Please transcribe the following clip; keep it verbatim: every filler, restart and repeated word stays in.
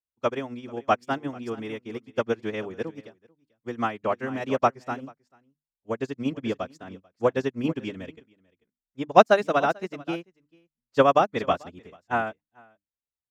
कब्रें होंगी वो पाकिस्तान में होंगी और मेरे अकेले की कब्र जो है वो इधर होगी क्या? Will my daughter marry a Pakistani? What does it mean to be a Pakistani? What does it mean to be an American? ये बहुत सारे सवालात थे जिनके जवाबात मेरे पास नहीं थे।